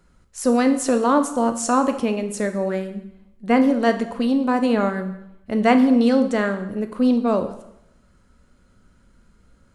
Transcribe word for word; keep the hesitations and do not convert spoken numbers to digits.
So when Sir Launcelot saw the king and Sir Gawain, then he led the queen by the arm, and then he kneeled down, and the queen both.